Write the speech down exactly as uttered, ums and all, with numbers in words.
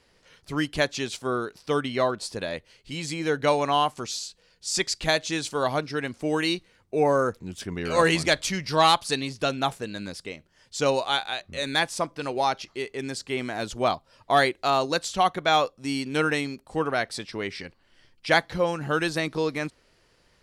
three catches for thirty yards today. He's either going off for six catches for one hundred forty, or it's gonna be or he's one. got two drops and he's done nothing in this game. So I, I and that's something to watch in this game as well. All right, uh, let's talk about the Notre Dame quarterback situation. Jack Cohn hurt his ankle against